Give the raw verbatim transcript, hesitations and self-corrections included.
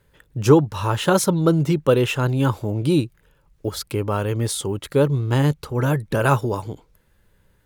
जो भाषा संबंधी परेशानियाँ होंगी उसके बारे में सोच कर मैं थोड़ा डरा हुआ हूँ।